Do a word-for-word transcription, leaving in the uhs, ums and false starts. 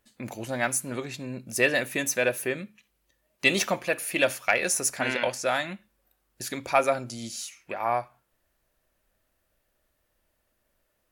im Großen und Ganzen wirklich ein sehr, sehr empfehlenswerter Film, der nicht komplett fehlerfrei ist, das kann mhm. ich auch sagen. Es gibt ein paar Sachen, die ich, ja,